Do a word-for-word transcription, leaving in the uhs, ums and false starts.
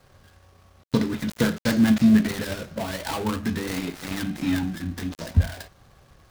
so that we can start segmenting the data by hour of the day, A M, P M, and things like that.